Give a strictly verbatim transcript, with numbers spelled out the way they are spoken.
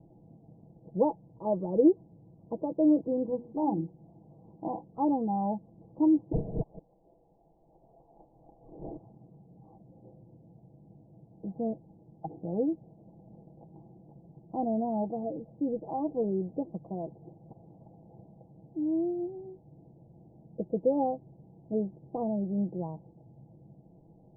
What, already? I thought they were doing just then. Uh, I don't know. Come see. Is it a filly? I don't know, but she was awfully difficult. Mm. It's a girl who's finally been dressed.